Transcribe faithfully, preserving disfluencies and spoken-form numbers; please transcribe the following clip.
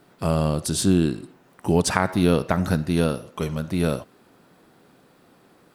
呃，只是国差第二，当肯第二，鬼门第二。